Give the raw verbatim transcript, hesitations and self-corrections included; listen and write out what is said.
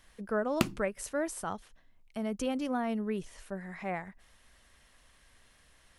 a girdle of brakes for herself, and a dandelion wreath for her hair.